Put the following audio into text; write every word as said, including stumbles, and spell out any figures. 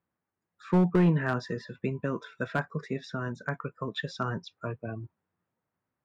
Four greenhouses have been built for the Faculty of Science Agriculture Science Program.